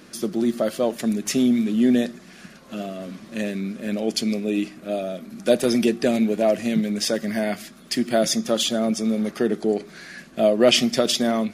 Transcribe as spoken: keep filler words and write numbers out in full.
It's the belief I felt from the team, the unit, um, and and ultimately uh, that doesn't get done without him in the second half. Two passing touchdowns and then the critical uh, rushing touchdown.